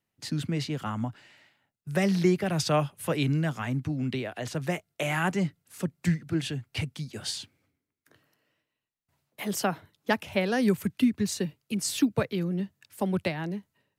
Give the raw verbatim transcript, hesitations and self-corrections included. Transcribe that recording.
tidsmæssige rammer. Hvad ligger der så for enden af regnbuen der? Altså, hvad er det, fordybelse kan give os? Altså, jeg kalder jo fordybelse en superevne for moderne